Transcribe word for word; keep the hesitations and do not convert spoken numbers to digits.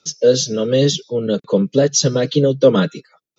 És només una complexa màquina automàtica.